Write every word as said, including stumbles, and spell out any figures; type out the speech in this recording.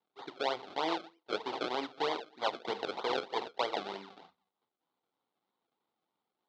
Quizás fue precisamente la que ofreció el pagamento.